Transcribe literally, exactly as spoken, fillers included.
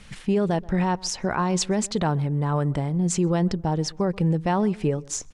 feel that perhaps her eyes rested on him now and then as he went about his work in the valley fields.